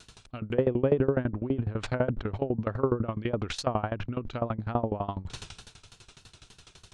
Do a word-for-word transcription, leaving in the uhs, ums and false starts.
A day later, and we'd have had to hold the herd on the other side, no telling how long.